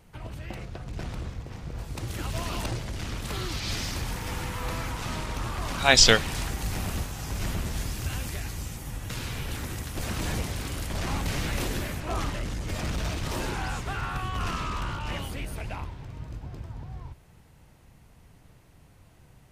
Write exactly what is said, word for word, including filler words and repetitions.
Hi, sir.